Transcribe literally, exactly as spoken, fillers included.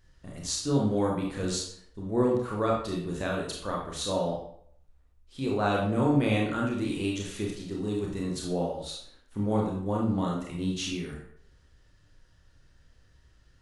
and still more because the world corrupted without its proper Saul. He allowed no man under the age of fifty to live within its walls for more than one month in each year.